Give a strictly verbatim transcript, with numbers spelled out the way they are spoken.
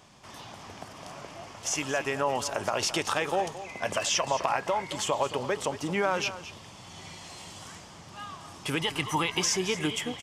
S'il la dénonce, elle va risquer très gros. Elle ne va sûrement pas attendre qu'il soit retombé de son petit nuage. Tu veux dire qu'elle pourrait essayer de le tuer?